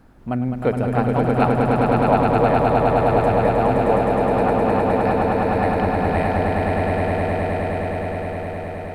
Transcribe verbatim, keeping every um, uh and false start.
มันเกิดจากการกำลังก่อนด้วย